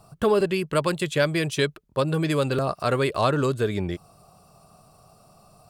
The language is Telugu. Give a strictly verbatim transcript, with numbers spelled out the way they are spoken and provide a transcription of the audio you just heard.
మొట్టమొదటి ప్రపంచ ఛాంపియన్షిప్ పంతొమ్మిది వందల అరవై ఆరులో జరిగింది.